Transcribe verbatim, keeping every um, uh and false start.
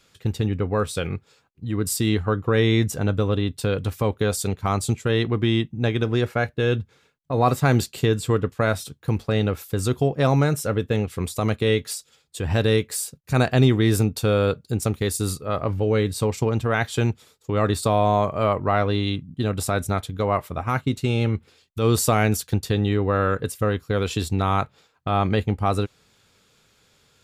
continued to worsen. You would see her grades and ability to, to focus and concentrate would be negatively affected. A lot of times kids who are depressed complain of physical ailments, everything from stomach aches to headaches, kind of any reason to, in some cases, uh, avoid social interaction. So we already saw uh, Riley, you know, decides not to go out for the hockey team. Those signs continue where it's very clear that she's not uh, making positive.